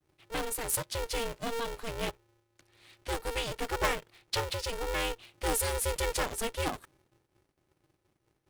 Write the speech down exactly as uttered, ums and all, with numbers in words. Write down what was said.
đồng sản xuất chương trình Ươm mầm khởi nghiệp. Thưa quý vị, thưa các bạn, trong chương trình hôm nay, Thùy Dương xin trân trọng giới thiệu